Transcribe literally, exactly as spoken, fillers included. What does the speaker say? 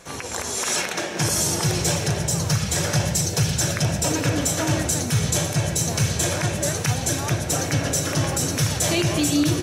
Take the